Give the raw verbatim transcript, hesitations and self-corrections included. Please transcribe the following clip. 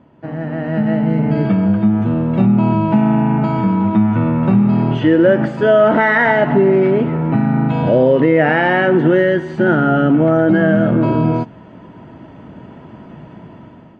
She looks so happy, holding hands with someone else.